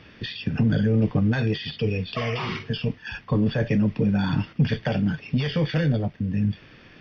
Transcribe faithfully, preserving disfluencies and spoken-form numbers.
Si yo no me reúno con nadie, si estoy aislado, eso conduce a que no pueda infectar a nadie. Y eso frena la tendencia.